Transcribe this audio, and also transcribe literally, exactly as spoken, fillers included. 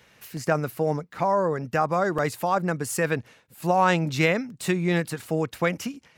Has done the form at Corowa and Dubbo. Race five, number seven, Flying Gem, two units at four twenty.